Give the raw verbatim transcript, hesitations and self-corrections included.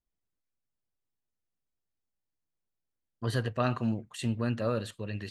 O sea, te pagan como cincuenta dólares, cuarenta y